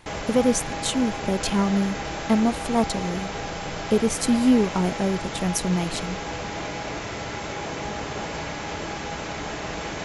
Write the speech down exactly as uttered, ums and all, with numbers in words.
If it is the truth they tell me, and not flattery, it is to you I owe the transformation.